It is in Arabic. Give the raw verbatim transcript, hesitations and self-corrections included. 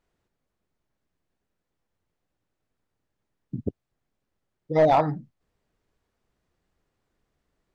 لا يا عم.